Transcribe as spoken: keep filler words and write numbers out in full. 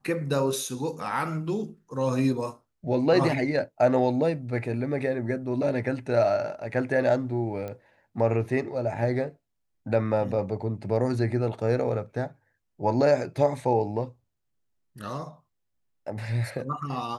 الكبده والسجق عنده رهيبه. والله دي رهيبه. حقيقة، انا والله بكلمك يعني بجد، والله انا اكلت اكلت يعني عنده مرتين ولا حاجة، لما ب... ب- كنت بروح زي كده القاهرة ولا بتاع. والله تحفة والله. اه. بصراحه